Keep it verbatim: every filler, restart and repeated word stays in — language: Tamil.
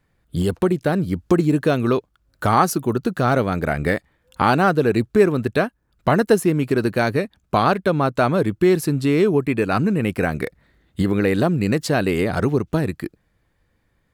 எப்படித்தான் இப்படி இருக்காங்களோ! காசு கொடுத்து கார வாங்குறாங்க, ஆனா அதுல ரிப்பேர் வந்துட்டா பணத்த சேமிக்கிறதுக்காக பார்ட்ட மாத்தாம ரிப்பேர் செஞ்சே ஓட்டிடலாம்னு நினைக்கறாங்க. இவங்கள எல்லாம் நினைச்சாலே அருவருப்பா இருக்கு.